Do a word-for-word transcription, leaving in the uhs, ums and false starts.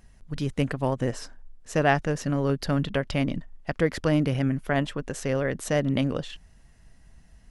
"What do you think of all this?" said Athos in a low tone to D'Artagnan, after explaining to him in French what the sailor had said in English.